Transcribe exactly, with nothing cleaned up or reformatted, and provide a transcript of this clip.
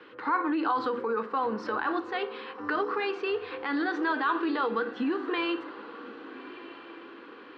probably also for your phone. So I would say go crazy and let us know down below what you've made.